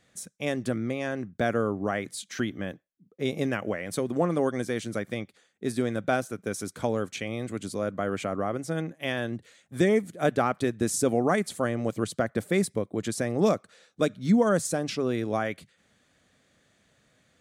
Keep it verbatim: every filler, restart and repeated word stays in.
and demand better rights treatment in that way. And so one of the organizations I think is doing the best at this is Color of Change, which is led by Rashad Robinson. And they've adopted this civil rights frame with respect to Facebook, which is saying, look, like you are essentially like